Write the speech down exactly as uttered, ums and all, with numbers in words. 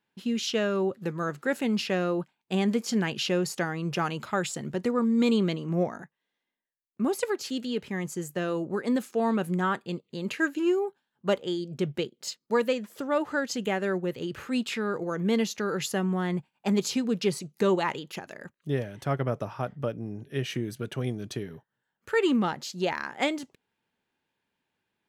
Hughes Show, The Merv Griffin Show, and The Tonight Show starring Johnny Carson, but there were many, many more. Most of her T V appearances, though, were in the form of not an interview, but a debate, where they'd throw her together with a preacher or a minister or someone, and the two would just go at each other. Yeah, talk about the hot button issues between the two. Pretty much, yeah. And